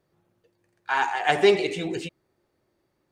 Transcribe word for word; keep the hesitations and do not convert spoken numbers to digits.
I, I think if you if you